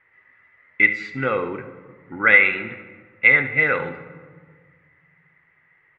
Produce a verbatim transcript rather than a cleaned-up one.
It snowed, rained, and hailed.